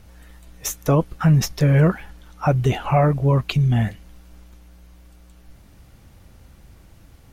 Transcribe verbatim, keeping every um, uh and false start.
Stop and stare at the hard-working man.